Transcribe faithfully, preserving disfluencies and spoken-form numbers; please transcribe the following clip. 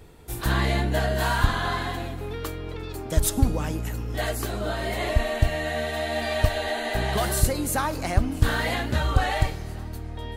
I am the light. That's who I am. That's who I am. God says I am. I am the way.